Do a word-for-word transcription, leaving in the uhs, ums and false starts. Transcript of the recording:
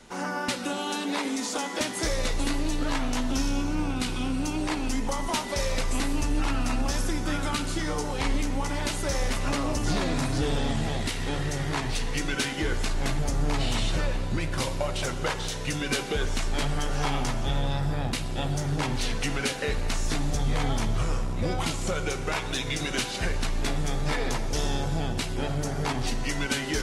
Give me the yes, mm-hmm. Make her arch her back, give me the best, mm-hmm. Mm-hmm. Give me the X, mm-hmm. Walk inside the bank, they give me the check, mm-hmm. Mm-hmm. Mm-hmm. Give me the yes.